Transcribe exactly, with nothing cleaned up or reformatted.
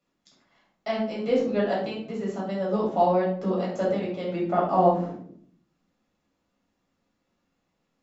And in this regard, I think this is something to look forward to and something we can be proud of.